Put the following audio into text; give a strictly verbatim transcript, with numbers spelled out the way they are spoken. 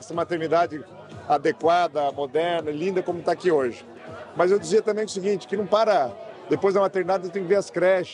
Essa maternidade adequada, moderna, linda como está aqui hoje. Mas eu dizia também o seguinte, que não para, depois da maternidade tem que ver as creches.